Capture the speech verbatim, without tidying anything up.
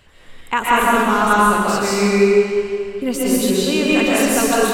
outside of the class, I got to, you know, see what she lived. I just felt